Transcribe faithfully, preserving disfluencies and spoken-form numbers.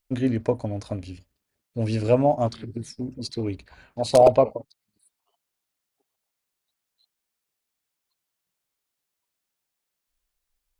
dinguerie l'époque qu'on est en train de vivre. On vit vraiment un truc de fou historique. On s'en rend pas compte.